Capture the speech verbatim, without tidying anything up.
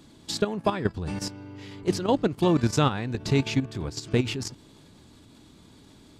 stone fireplace. It's an open flow design that takes you to a spacious